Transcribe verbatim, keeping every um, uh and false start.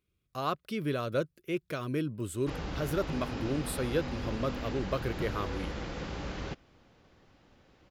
آپ کی ولادت ایک کامل بزرگ حضرت مخدوم سید محمد ابو بکر کے ہاں ہوئی۔